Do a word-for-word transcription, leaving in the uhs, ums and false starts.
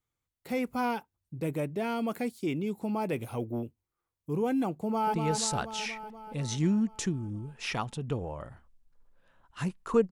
Kai fa daga dama kake ni kuma daga hagu, ruwan nan kuma... is such as you too shalt adore. I could